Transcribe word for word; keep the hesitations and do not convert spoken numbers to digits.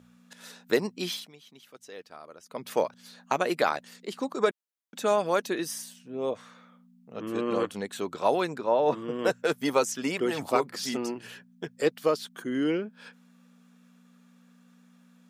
Wenn ich mich nicht verzählt habe, das kommt vor. Aber egal. Ich gucke über die Twitter. Heute ist, ja, das mm. wird heute nicht so grau in grau, mm. wie wir es lieben im Ruhrgebiet. Etwas kühl.